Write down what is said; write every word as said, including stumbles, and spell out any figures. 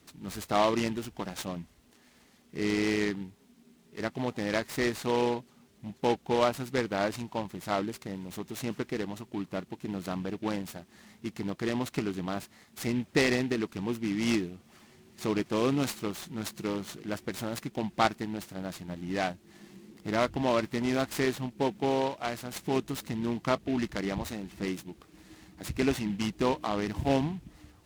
nos estaba abriendo su corazón. Eh, era como tener acceso un poco a esas verdades inconfesables que nosotros siempre queremos ocultar porque nos dan vergüenza y que no queremos que los demás se enteren de lo que hemos vivido, sobre todo nuestros, nuestros, las personas que comparten nuestra nacionalidad. Era como haber tenido acceso un poco a esas fotos que nunca publicaríamos en el Facebook. Así que los invito a ver Home,